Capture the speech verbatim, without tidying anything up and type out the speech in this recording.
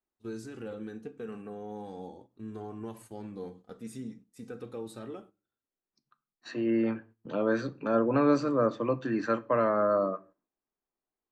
veces realmente, pero no, no, no a fondo. ¿A ti sí, sí te ha tocado usarla? Sí, a veces, algunas veces la suelo utilizar para